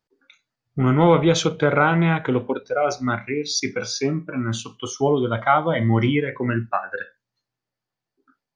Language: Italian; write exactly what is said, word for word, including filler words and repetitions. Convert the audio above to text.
Una nuova via sotterranea che lo porterà a smarrirsi per sempre nel sottosuolo della cava e morire come il padre.